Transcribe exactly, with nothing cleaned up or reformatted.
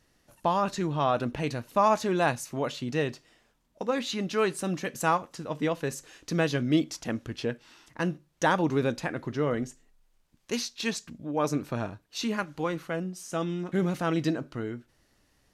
far too hard and paid her far too less for what she did. Although she enjoyed some trips out to, of the office to measure meat temperature and dabbled with her technical drawings, this just wasn't for her. She had boyfriends, some whom her family didn't approve,